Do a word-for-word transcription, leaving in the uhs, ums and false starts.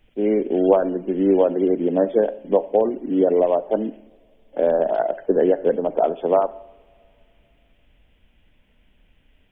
waa la jabiyey waa laga eriyey meesha boqol iyo labaatan askari ayaa ka dhimatay al-shabaab